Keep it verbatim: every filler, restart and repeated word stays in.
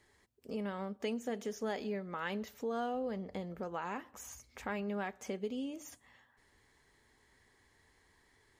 you know, things that just let your mind flow and, and relax, trying new activities.